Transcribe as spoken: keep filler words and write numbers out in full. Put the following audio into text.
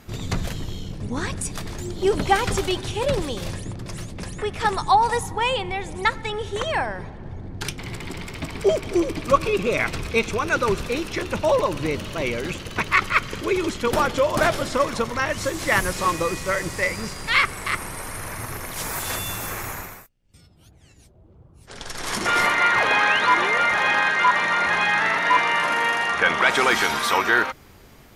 What? You've got to be kidding me! We come all this way and there's nothing here! Ooh, ooh, looky here. It's one of those ancient holovid players. We used to watch old episodes of Lance and Janice on those certain things. Congratulations, soldier.